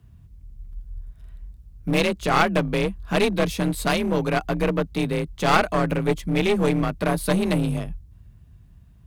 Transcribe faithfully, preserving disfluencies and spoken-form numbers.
ਮੇਰੇ ਚਾਰ ਡੱਬੇ ਹਰੀ ਦਰਸ਼ਨ ਸਾਈਂ ਮੋਗਰਾ ਅਗਰਬੱਤੀ ਦੇ ਚਾਰ ਆਰਡਰ ਵਿੱਚ ਮਿਲੀ ਹੋਈ ਮਾਤਰਾ ਸਹੀ ਨਹੀਂ ਹੈ।